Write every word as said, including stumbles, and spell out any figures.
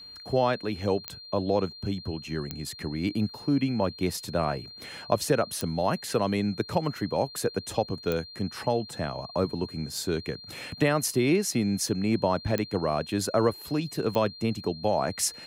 quietly helped a lot of people during his career, including my guest today. I've set up some mics and I'm in the commentary box at the top of the control tower overlooking the circuit. Downstairs, in some nearby paddock garages, are a fleet of identical bikes